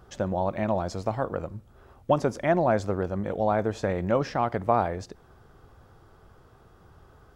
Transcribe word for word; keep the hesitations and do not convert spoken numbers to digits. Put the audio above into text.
Them while it analyzes the heart rhythm. Once it's analyzed the rhythm, it will either say no shock advised